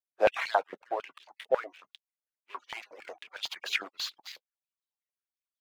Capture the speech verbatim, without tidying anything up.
that had reported employment in female domestic services.